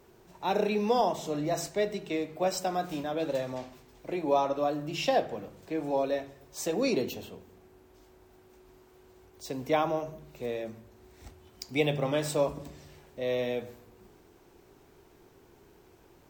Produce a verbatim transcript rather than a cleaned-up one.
ha rimosso gli aspetti che questa mattina vedremo riguardo al discepolo che vuole seguire Gesù. Sentiamo che viene promesso eh,